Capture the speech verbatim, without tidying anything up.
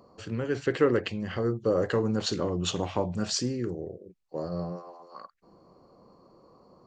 في دماغي الفكرة لكني حابب أكوّن نفسي الأول بصراحة بنفسي و و